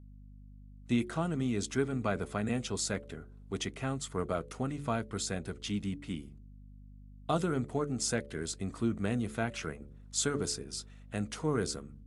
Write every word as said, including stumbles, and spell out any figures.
The economy is driven by the financial sector, which accounts for about twenty-five percent of G D P. Other important sectors include manufacturing, services, and tourism,